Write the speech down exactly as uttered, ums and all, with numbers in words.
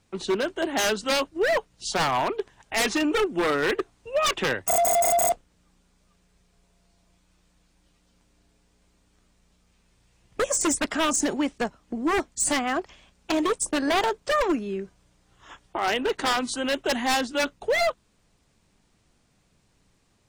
consonant that has the W sound, as in the word water. This is the consonant with the W sound, and it's the letter W. Find the consonant that has the Q